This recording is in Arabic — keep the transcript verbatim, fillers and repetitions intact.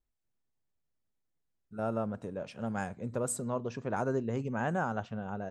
لا لا ما تقلقش، انا معاك. انت بس النهارده شوف العدد اللي هيجي معانا علشان على